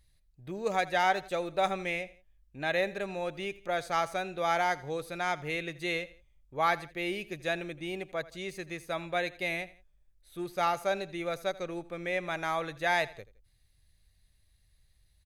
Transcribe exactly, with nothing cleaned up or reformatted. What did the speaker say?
दू हजार चौदहमे, नरेन्द्र मोदीक प्रशासन द्वारा घोषणा भेल जे वाजपेयीक जन्मदिन पच्चीस दिसम्बरकेँ सुशासन दिवसक रूपमे मनाओल जायत।